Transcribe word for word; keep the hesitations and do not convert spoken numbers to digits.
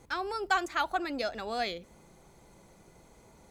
เอามึงตอนเช้าคนมันเยอะนะเว้ย